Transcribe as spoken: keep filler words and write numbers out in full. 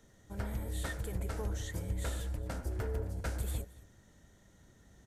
και εντυπώσεις.